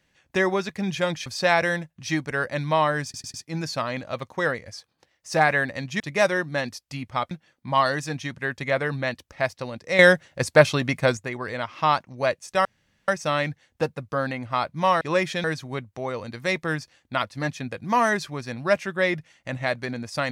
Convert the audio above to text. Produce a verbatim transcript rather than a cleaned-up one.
There was a conjunction of Saturn, Jupiter, and Mars in the sign of Aquarius. Saturn and Jupiter together meant depopulation. Mars and Jupiter together meant pestilent air, especially because they were in a hot, wet star sign that the burning hot Mars would boil into vapors, not to mention that Mars was in retrograde and had been in the sign